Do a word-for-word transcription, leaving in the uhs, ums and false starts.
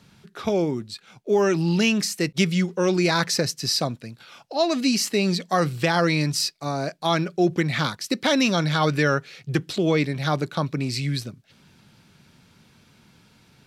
codes or links that give you early access to something. All of these things are variants uh, on open hacks, depending on how they're deployed and how the companies use them.